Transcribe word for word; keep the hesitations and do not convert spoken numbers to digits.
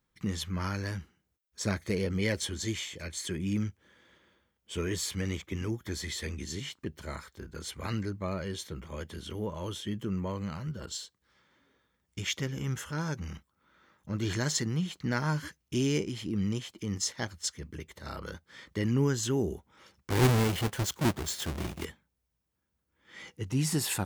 Male, sagte er mehr zu sich als zu ihm, so ist's mir nicht genug, dass ich sein Gesicht betrachte, das wandelbar ist und heute so aussieht und morgen anders. Ich stelle ihm Fragen, und ich lasse nicht nach, ehe ich ihm nicht ins Herz geblickt habe, denn nur so bringe ich etwas Gutes zuwege. Dieses